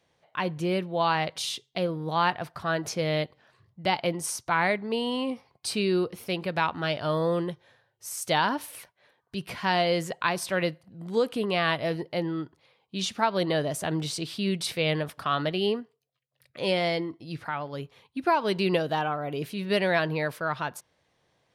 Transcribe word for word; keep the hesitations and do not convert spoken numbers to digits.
I did watch a lot of content that inspired me to think about my own stuff, because I started looking at, and, and you should probably know this, I'm just a huge fan of comedy. And you probably, you probably do know that already if you've been around here for a hot second.